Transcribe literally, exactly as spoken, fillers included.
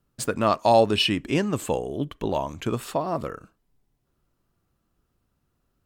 that not all the sheep in the fold belong to the Father.